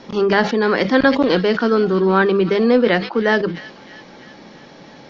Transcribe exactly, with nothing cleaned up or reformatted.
ހިނގައިފި ނަމަ އެތަނަކުން އެބޭކަލުން ދުރުވާނީ މި ދެންނެވި ރަތްކުލައިގެ